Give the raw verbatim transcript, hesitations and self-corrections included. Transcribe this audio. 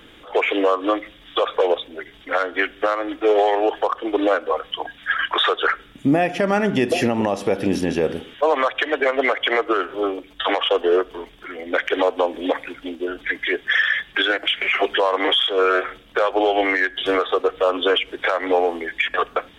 qoşunlarının zastavasında gittim. Yəni, mənim də oğurluq vaxtım bundan ibarət oldu, qısaca. Məhkəmənin gedişinə münasibətiniz necədir? Valla məhkəmə deyəndə məhkəmə deyil, tamaşadır, məhkəmə adlandırmaq düzgündür. Çünki bizim şübhətlərimiz qəbul olunmayıb, bizim vəsabətlərimizə heç bir təmin olunmayıb.